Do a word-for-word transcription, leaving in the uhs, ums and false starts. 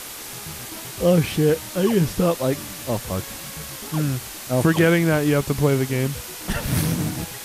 Oh shit! I need to stop. Like, oh fuck. Hmm. Oh, Forgetting fuck. that you have to play the game.